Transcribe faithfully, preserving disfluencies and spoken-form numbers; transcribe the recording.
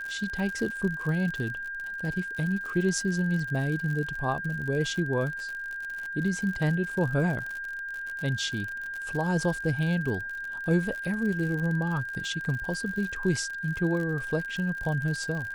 She takes it for granted that if any criticism is made in the department where she works, it is intended for her, and she flies off the handle over every little remark that she can possibly twist into a reflection upon herself.